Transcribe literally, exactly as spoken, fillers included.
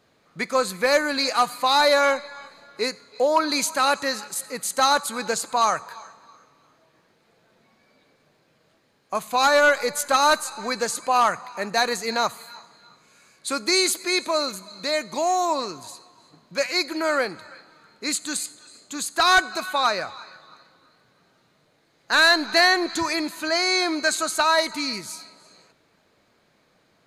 Because verily a fire, it only started, it starts with a spark. A fire, it starts with a spark, and that is enough. So these people, their goals, the ignorant, is to, to start the fire and then to inflame the societies.